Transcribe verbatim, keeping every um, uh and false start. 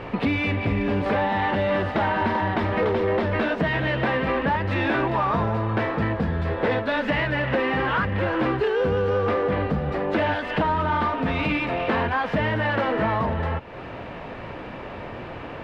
Keep you satisfied. If there's anything that you want, if there's anything I can do, just call on me and I'll send it along.